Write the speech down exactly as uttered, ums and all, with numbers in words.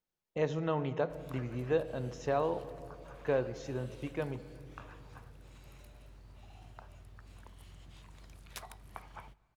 És una unitat dividida en cel que s'identifica mitjançant